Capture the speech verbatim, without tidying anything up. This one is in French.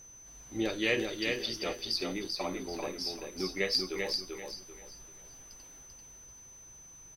Myriel, Myriel, fils d'un fils venu au parler mondaxe, noblesse, noblesse, noblesse.